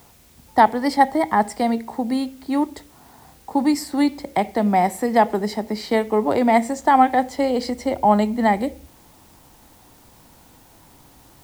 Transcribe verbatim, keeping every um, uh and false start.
তো আপনাদের সাথে আজকে আমি খুবই কিউট খুবই সুইট একটা মেসেজ আপনাদের সাথে শেয়ার করব। এই মেসেজটা আমার কাছে এসেছে অনেক দিন আগে।